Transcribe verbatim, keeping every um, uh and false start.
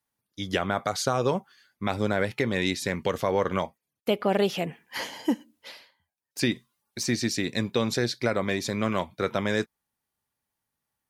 Y ya me ha pasado más de una vez que me dicen, por favor, no. Te corrigen. Sí, sí, sí, sí. Entonces, claro, me dicen, no, no, trátame de